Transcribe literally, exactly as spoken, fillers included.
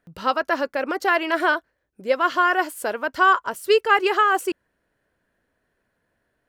भवतः कर्मचारिणः व्यवहारः सर्वथा अस्वीकार्यः आसीत्।